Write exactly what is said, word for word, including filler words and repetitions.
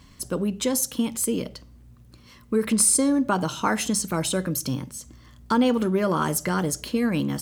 but we just can't see it. We're consumed by the harshness of our circumstance, unable to realize God is carrying us